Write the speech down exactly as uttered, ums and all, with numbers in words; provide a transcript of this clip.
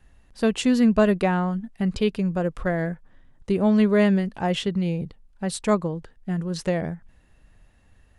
So choosing but a gown, and taking but a prayer, the only raiment I should need, I struggled, and was there.